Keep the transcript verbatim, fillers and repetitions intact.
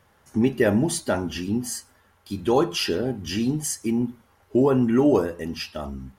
Mit der Mustang Jeans die deutsche Jeans in Hohenlohe entstanden.